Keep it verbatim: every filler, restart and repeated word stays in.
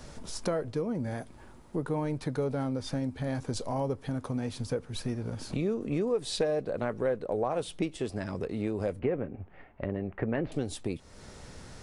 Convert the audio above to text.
start doing that, we're going to go down the same path as all the pinnacle nations that preceded us. You, you have said, and I've read a lot of speeches now that you have given, and in commencement speech,